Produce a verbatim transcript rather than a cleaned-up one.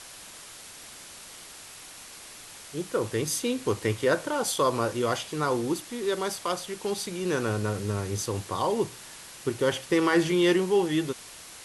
Então, tem sim, pô, tem que ir atrás só, mas eu acho que na U S P é mais fácil de conseguir, né, na, na, na- em São Paulo, porque eu acho que tem mais dinheiro envolvido.